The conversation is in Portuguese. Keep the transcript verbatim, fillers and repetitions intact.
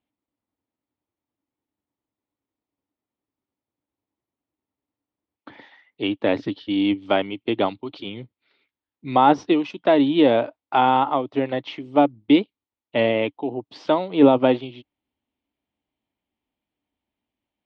Eita, essa aqui vai me pegar um pouquinho, mas eu chutaria a alternativa B, eh, corrupção e lavagem de